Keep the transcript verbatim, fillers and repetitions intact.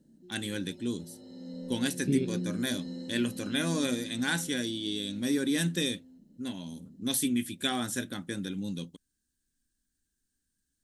a nivel de clubes con este sí. tipo de torneo. En los torneos en Asia y en Medio Oriente no, no significaban ser campeón del mundo.